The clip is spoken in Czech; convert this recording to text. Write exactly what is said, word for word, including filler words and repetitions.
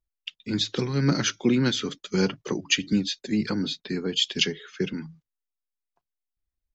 Instalujeme a školíme software pro účetnictví a mzdy ve čtyřech firmách.